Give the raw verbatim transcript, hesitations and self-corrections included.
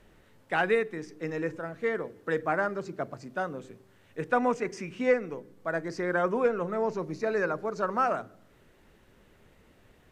cadetes en el extranjero, preparándose y capacitándose. Estamos exigiendo para que se gradúen los nuevos oficiales de la Fuerza Armada.